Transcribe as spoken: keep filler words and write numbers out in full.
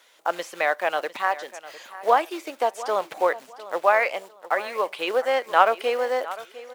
uh, Miss America and other pageants. Why do you think that's still important? Or why? And are you okay with it? Not okay with it?